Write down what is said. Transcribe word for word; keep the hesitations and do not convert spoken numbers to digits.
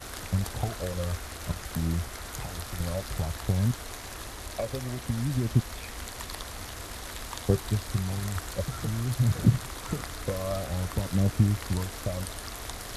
and co-owner of the PowerSignal platform. I thought it would be easier to but just to know F P, but uh, Bob Matthews was found